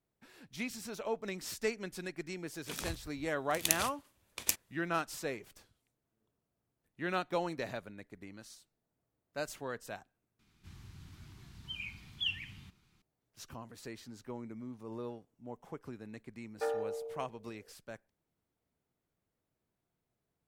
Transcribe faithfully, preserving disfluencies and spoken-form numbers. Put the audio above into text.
Jesus' opening statement to Nicodemus is essentially, yeah, right now, you're not saved. You're not going to heaven, Nicodemus. That's where it's at. This conversation is going to move a little more quickly than Nicodemus was probably expecting.